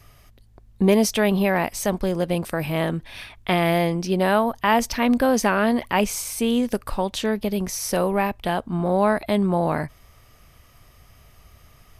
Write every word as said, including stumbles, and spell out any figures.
ministering here at Simply Living for Him. And, you know, as time goes on, I see the culture getting so wrapped up more and more